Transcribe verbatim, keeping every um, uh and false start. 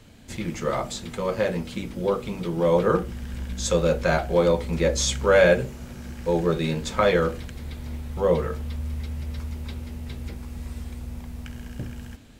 A few drops, and go ahead and keep working the rotor so that that oil can get spread over the entire rotor.